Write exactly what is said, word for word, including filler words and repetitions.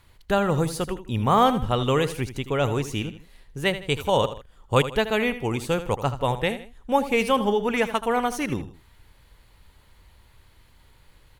তাৰ ৰহস্যটো ইমান ভালদৰে সৃষ্টি কৰা হৈছিল যে শেষত হত্যাকাৰীৰ পৰিচয় প্ৰকাশ পাওঁতে মই সেইজন হ'ব বুলি আশা কৰা নাছিলোঁ।